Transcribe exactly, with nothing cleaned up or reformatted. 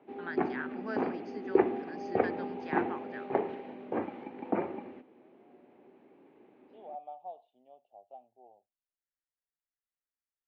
慢慢加，不会说一次就可能十分钟加爆这样。其实我还蛮好奇，你有挑战过